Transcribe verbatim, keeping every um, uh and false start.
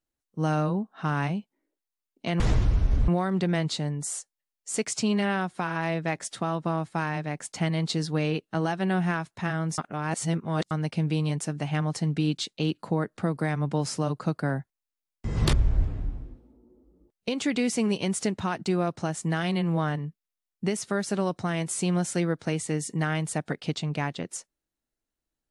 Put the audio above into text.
low, high, and warm dimensions. sixteen and a half five by twelve oh five by ten inches weight, eleven and a half pounds on the convenience of the Hamilton Beach eight quart programmable slow cooker. Introducing the Instant Pot Duo Plus nine in one. This versatile appliance seamlessly replaces nine separate kitchen gadgets.